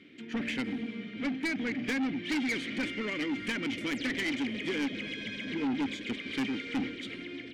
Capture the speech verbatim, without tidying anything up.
Destruction. A deadly den of devious desperados damaged by decades of... Uh, well, let's just say those